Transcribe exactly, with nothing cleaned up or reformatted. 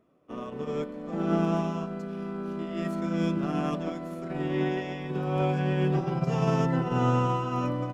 Alle kwaad, geef genadig vrede in onze dagen.